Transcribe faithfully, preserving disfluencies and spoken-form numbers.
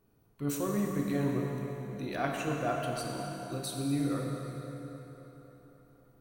Before we begin with the actual baptism, let's renew our